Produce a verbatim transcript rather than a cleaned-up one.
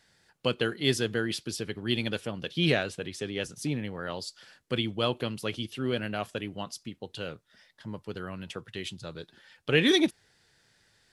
but there is a very specific reading of the film that he has that he said he hasn't seen anywhere else, but he welcomes, like he threw in enough that he wants people to come up with their own interpretations of it. But I do think it's